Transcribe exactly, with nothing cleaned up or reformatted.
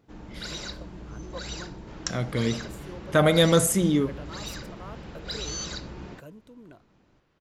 Ok. Também é macio.